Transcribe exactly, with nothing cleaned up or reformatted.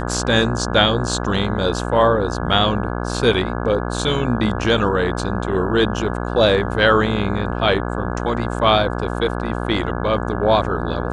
extends downstream as far as Mound City, but soon degenerates into a ridge of clay varying in height from twenty-five to fifty feet above the water level.